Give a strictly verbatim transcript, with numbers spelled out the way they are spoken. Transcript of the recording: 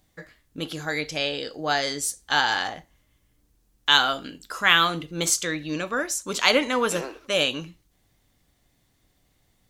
Mickey Hargitay was uh, um, crowned Mister Universe, which I didn't know was a thing.